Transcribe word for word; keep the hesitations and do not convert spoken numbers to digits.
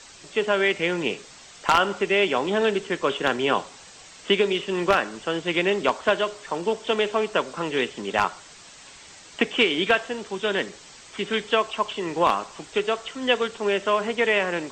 국제사회의 대응이 다음 세대에 영향을 미칠 것이라며 지금 이 순간 전 세계는 역사적 변곡점에 서 있다고 강조했습니다. 특히 이 같은 도전은 기술적 혁신과 국제적 협력을 통해서 해결해야 하는